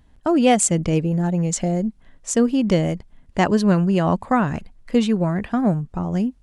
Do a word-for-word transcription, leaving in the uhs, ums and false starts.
"Oh, yes," said Davy, nodding his head. "So he did. That was when we all cried, 'cause you weren't home, Polly."